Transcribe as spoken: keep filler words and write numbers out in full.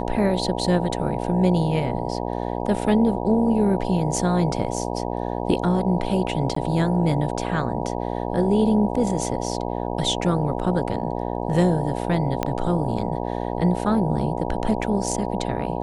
Paris Observatory for many years, the friend of all European scientists, the ardent patron of young men of talent, a leading physicist, a strong Republican, though the friend of Napoleon, and finally the perpetual secretary